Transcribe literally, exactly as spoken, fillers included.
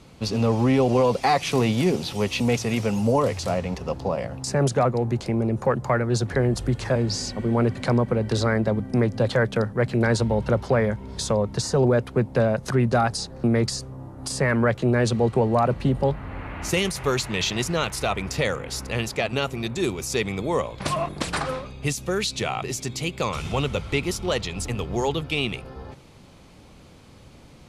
in the real world actually use, which makes it even more exciting to the player. Sam's goggle became an important part of his appearance because we wanted to come up with a design that would make the character recognizable to the player. So the silhouette with the three dots makes Sam recognizable to a lot of people. Sam's first mission is not stopping terrorists, and it's got nothing to do with saving the world. His first job is to take on one of the biggest legends in the world of gaming,